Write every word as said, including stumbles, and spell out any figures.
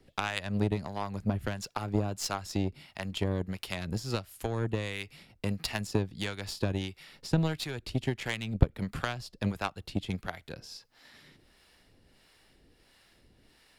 I am leading along with my friends Aviad Sasi and Jared McCann. This is a four-day intensive yoga study, similar to a teacher training, but compressed and without the teaching practice.